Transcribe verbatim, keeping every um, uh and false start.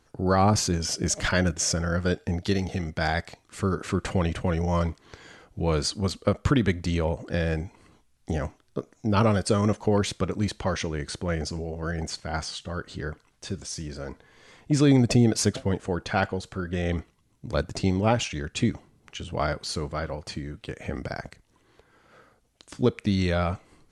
Ross is is kind of the center of it, and getting him back for, for twenty twenty-one was was a pretty big deal. And, you know, not on its own, of course, but at least partially explains the Wolverines' fast start here to the season. He's leading the team at six point four tackles per game, led the team last year too, which is why it was so vital to get him back. Flip the uh,